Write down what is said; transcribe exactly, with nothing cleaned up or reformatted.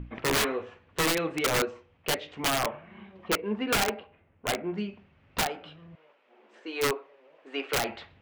For reals, for realsios. Catch you tomorrow. Hitting the like, writing the like. See you, the flight.